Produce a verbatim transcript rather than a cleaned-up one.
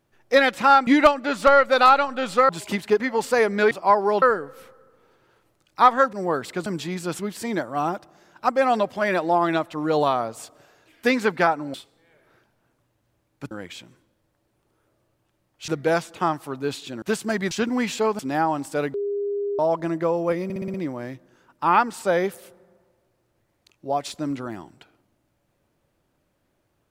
In a time you don't deserve, that I don't deserve. Just keeps getting people say a million our world deserve. I've heard worse because I'm Jesus. We've seen it, right? I've been on the planet long enough to realize things have gotten worse. But generation. It's the best time for this generation. This may be, shouldn't we show this now instead of all going to go away anyway? I'm safe. Watch them drowned.